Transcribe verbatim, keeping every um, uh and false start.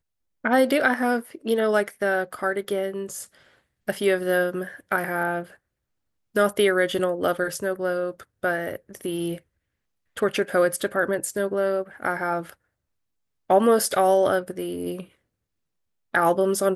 I do. I have, you know, like the cardigans, a few of them. I have not the original Lover Snow Globe, but the Tortured Poets Department Snow Globe. I have almost all of the albums on